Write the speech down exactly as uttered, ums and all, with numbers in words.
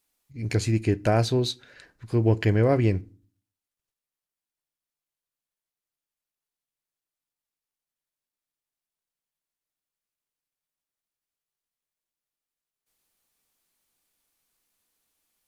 en casi de que tazos, como que me va bien.